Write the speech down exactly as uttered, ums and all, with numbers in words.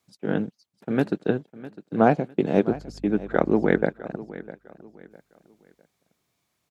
students permitted it, might have been able to see the travel way back then.